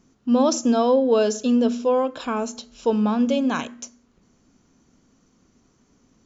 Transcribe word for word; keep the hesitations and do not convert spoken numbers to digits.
More snow was in the forecast for Monday night.